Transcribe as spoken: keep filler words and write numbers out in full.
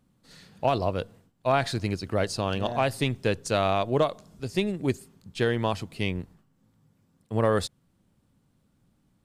I love it. I actually think it's a great signing. Yeah. I think that uh, what I, the thing with Jerry Marshall King and what I